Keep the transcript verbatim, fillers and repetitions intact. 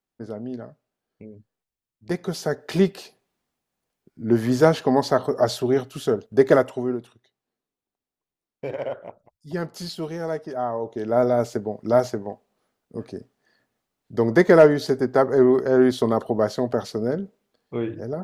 mes amis, là, Mm. dès que ça clique, le visage commence à, re- à sourire tout seul, dès qu'elle a trouvé le truc. Il y a un petit sourire là qui... Ah, ok, là, là, c'est bon, là, c'est bon. Ok. Donc, dès qu'elle a eu cette étape, elle, elle a eu son approbation personnelle, Oui. elle a